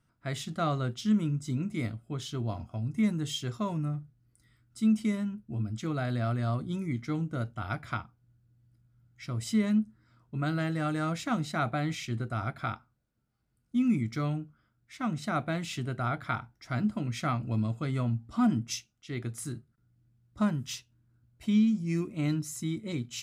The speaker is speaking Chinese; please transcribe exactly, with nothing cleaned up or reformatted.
还是到了知名景点或是网红店的时候呢？今天我们就来聊聊英语中的打卡。首先，我们来聊聊上下班时的打卡。英语中，上下班时的打卡，传统上我们会用 punch 这个字。punch， P U N C H，